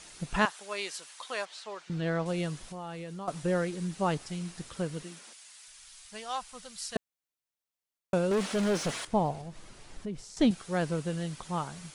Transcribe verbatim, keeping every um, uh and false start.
The pathways of cliffs ordinarily imply a not very inviting declivity. They offer themselves roads, and as a fall, they sink rather than incline.